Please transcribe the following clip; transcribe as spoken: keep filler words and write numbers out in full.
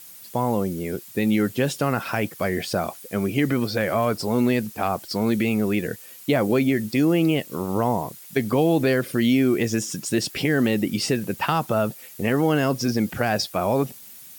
following you, then you're just on a hike by yourself. And we hear people say, oh, it's lonely at the top. It's lonely being a leader. Yeah, well, you're doing it wrong. The goal there for you is this, it's this pyramid that you sit at the top of, and everyone else is impressed by all the